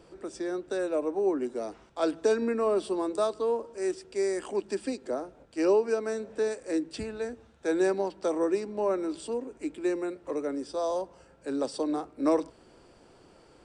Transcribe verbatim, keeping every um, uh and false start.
El presidente de la República, al término de su mandato, es que justifica que obviamente en Chile tenemos terrorismo en el sur y crimen organizado en la zona norte.